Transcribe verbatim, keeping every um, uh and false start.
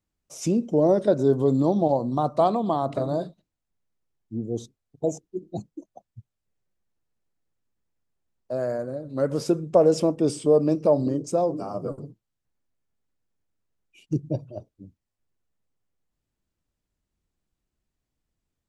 Cinco anos, quer dizer, não, mo- matar não mata, né? E você, é, né? Mas você me parece uma pessoa mentalmente saudável.